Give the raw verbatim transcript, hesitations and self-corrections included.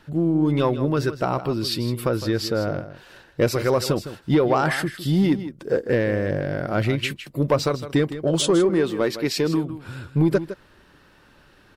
em algumas etapas, assim, fazer essa, essa relação. E eu acho que é, a gente, com o passar do tempo, ou sou eu mesmo, vai esquecendo muita